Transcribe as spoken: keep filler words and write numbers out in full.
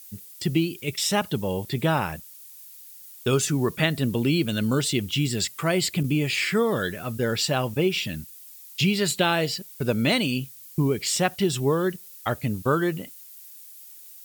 to be acceptable to God. Those who repent and believe in the mercy of Jesus Christ can be assured of their salvation. Jesus dies for the many who accept his word, are converted,